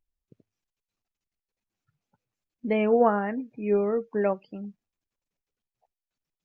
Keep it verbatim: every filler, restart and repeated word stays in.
The one you're blocking.